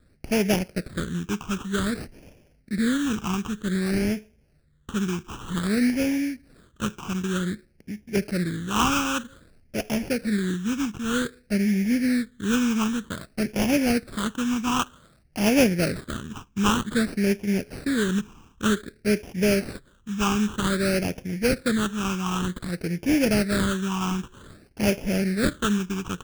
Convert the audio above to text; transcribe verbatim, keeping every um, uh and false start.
pull back the curtain, because yes, being an entrepreneur can be challenging, it can be, a, it can be wild, it also can be really great and really, really wonderful. And I like talking about all of those things, not just making it seem like it's this one-sided, I can do this whenever I want, I can do whatever I want, I can listen to music